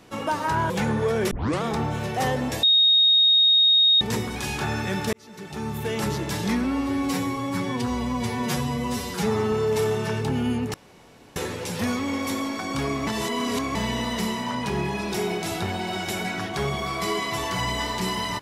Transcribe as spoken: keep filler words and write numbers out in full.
You were young and impatient to do things that you couldn't do.